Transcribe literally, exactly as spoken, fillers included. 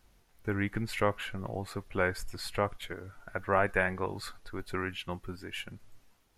The reconstruction also placed the structure at right angles to its original position.